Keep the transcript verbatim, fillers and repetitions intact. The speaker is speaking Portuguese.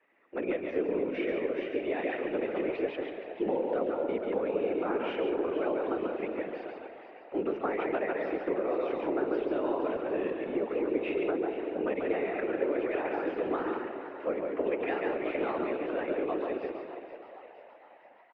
Manhã os seus ideais fundamentalistas montam e põem em marcha o cruel plano de vingança. Um dos mais breves e dolorosos romances da obra de Yukio Mishima, O Marinheiro que Perdeu as Graças do Mar, foi publicado originalmente em mil novecentos.